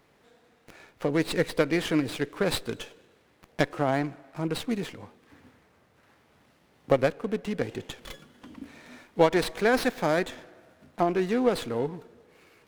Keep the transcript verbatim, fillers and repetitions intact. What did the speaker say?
for which extradition is requested, a crime under Swedish law. But that could be debated. What is classified under U S law